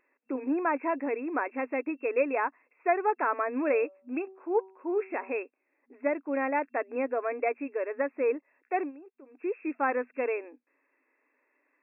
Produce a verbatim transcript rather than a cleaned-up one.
तुम्ही माझ्या घरी माझ्यासाठी केलेल्या सर्व कामांमुळे मी खूप खुश आहे. जर कुणाला तज्ञ गवंड्याची गरज असेल तर मी तुमची शिफारस करेन.